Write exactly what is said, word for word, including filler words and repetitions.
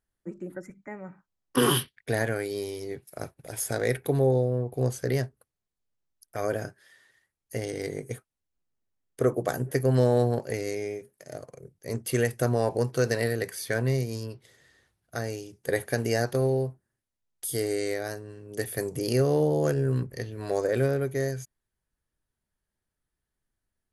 distintos sistemas. Claro, y a, a saber cómo, cómo sería. Ahora, eh, es preocupante como eh, a- en Chile estamos a punto de tener elecciones y hay tres candidatos que han defendido el, el modelo de lo que es